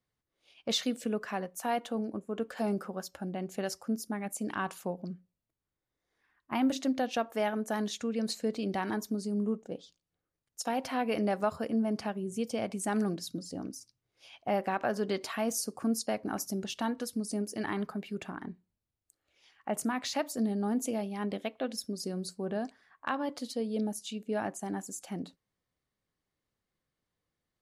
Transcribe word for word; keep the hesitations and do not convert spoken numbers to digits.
Er schrieb für lokale Zeitungen und wurde Köln-Korrespondent für das Kunstmagazin Artforum. Ein bestimmter Job während seines Studiums führte ihn dann ans Museum Ludwig. Zwei Tage in der Woche inventarisierte er die Sammlung des Museums. Er gab also Details zu Kunstwerken aus dem Bestand des Museums in einen Computer ein. Als Marc Scheps in den neunziger Jahren Direktor des Museums wurde, arbeitete Yilmaz Civior als sein Assistent.